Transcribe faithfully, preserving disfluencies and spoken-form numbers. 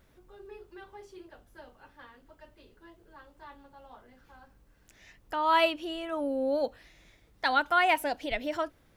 ก็ไม่ไม่ค่อยชินกับเสิร์ฟอาหารปกติก็ล้างจานมาตลอดเลยค่ะก้อยพี่รู้แต่ว่าก้อยอย่าเสิร์ฟผิดอะพี่เขา